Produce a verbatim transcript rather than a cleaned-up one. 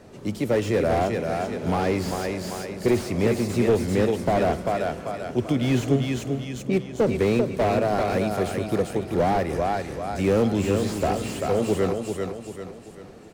e que vai gerar, vai gerar mais, mais, mais crescimento e desenvolvimento para, para, para o turismo e também para a infraestrutura portuária de ambos os estados. Então, o governo